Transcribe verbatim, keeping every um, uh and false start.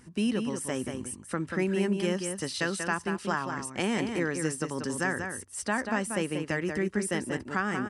Beatable savings, from premium gifts to show-stopping flowers and irresistible desserts. Start by saving thirty-three percent with Prime